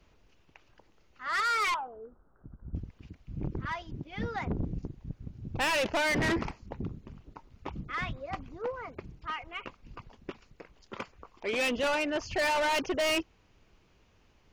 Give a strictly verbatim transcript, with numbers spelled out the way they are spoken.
Hi. How you doing? Howdy, partner. How you doing, partner? Are you enjoying this trail ride today?